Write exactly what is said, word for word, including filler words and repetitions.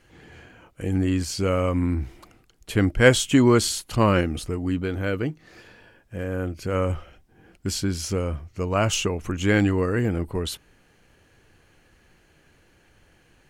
in these um, tempestuous times that we've been having. And uh, this is uh, the last show for January, and of course,